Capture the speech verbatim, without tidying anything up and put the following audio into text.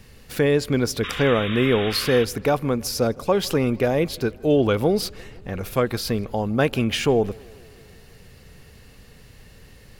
Affairs Minister Claire O'Neil says the government's uh, closely engaged at all levels and are focusing on making sure that